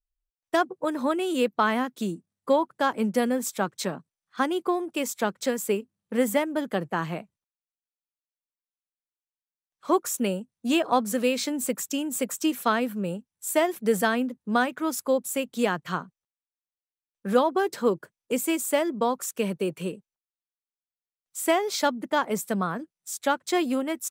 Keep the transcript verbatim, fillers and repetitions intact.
तब उन्होंने ये पाया कि कोक का इंटरनल स्ट्रक्चर हनीकॉम्ब के स्ट्रक्चर से रिजेंबल करता है। हुक्स ने ये ऑब्जर्वेशन सोलह सौ पैंसठ में सेल्फ डिजाइन्ड माइक्रोस्कोप से किया था। रॉबर्ट हुक इसे सेल बॉक्स कहते थे। सेल शब्द का इस्तेमाल स्ट्रक्चर यूनिट्स